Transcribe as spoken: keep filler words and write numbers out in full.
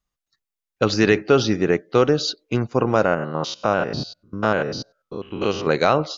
Els directors i directores informaran els pares, mares o tutors legals